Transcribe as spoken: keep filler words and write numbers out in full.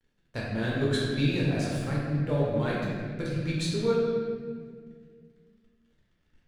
That man looks at me as a frightened dog might, but he beats the wood.